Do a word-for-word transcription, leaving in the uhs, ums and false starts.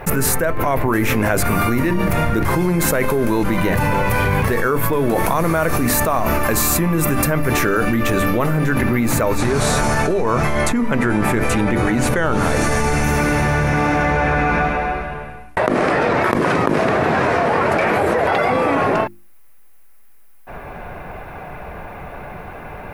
As the step operation has completed, the cooling cycle will begin. The airflow will automatically stop as soon as the temperature reaches one hundred degrees Celsius or two hundred fifteen degrees Fahrenheit.